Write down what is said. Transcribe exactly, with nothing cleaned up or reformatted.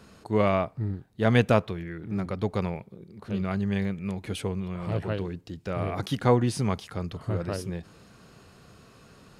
僕は辞めたという、うん、なんかどっかの国のアニメの巨匠のようなことを言っていた秋香織須磨監督がですね、はいはい、